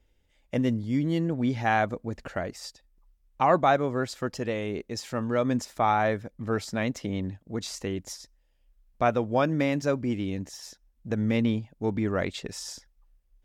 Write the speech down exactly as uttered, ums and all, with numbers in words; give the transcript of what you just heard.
and then union we have with Christ. Our Bible verse for today is from Romans five, verse nineteen, which states, "By the one man's obedience, the many will be righteous."